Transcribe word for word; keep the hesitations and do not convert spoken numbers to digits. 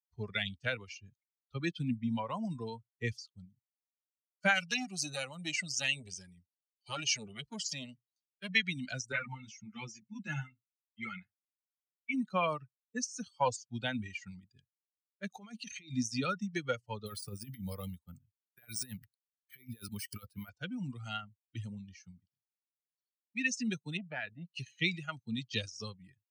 پررنگتر باشه تا بتونیم بیمارامون رو حفظ کنیم. فردا روز درمان بهشون زنگ بزنیم، حالشون رو بپرسیم و ببینیم از درمانشون راضی بودن یا نه. این کار حس خاص بودن بهشون میده و کمک خیلی زیادی به وفادارسازی بیمارا میکنه. در ضمن خیلی از مشکلات مطبی اون رو هم بهمون نشون میده. میرسیم به خونه بعدی که خیلی هم خونه جذابیه.